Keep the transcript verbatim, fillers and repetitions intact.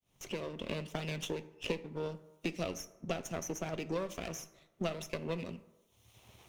skilled and financially capable because that's how society glorifies lighter-skinned women.